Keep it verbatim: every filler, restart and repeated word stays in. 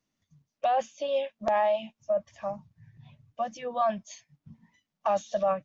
"Barsi, rye, vodka; what do you want?" asked the barkeeper.